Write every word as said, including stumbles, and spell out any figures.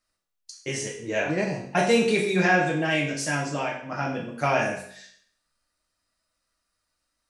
Is it? Yeah. Yeah. I think if you have a name that sounds like Mohammed Mukayev,